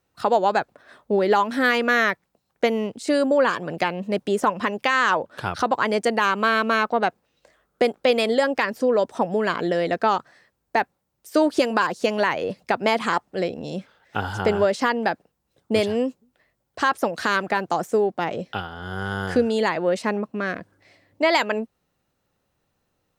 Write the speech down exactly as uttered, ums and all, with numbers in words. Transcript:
เขาบอกว่าแบบโหยร้องไห้มากเป็นชื่อมู่หลานเหมือนกันในปีสองพันเก้าเขาบอกอันนี้จะดราม่ามากว่าแบบเป็นไปเน้นเรื่องการสู้รบของมู่หลานเลยแล้วก็แบบสู้เคียงบ่าเคียงไหล่กับแม่ทัพอะไรอย่างงี้เป็นเวอร์ชั่นแบบเน้นภาพสงครามการต่อสู้ไปคือมีหลายเวอร์ชั่นมากๆนี่แหละมัน